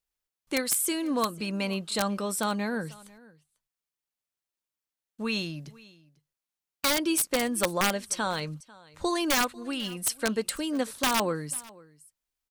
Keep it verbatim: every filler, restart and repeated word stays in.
There soon won't be many jungles on Earth. Weed. Andy spends a lot of time pulling out weeds from between the flowers.